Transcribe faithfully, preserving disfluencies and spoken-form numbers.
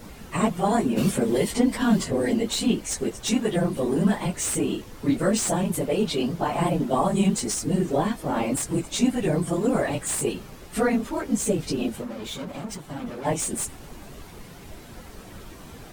Add volume for lift and contour in the cheeks with Juvederm Voluma X C. Reverse signs of aging by adding volume to smooth laugh lines with Juvederm Volure X C. For important safety information and to find a license,